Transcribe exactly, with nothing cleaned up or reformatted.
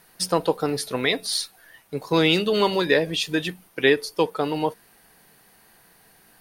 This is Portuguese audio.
estão tocando instrumentos, incluindo uma mulher vestida de preto tocando uma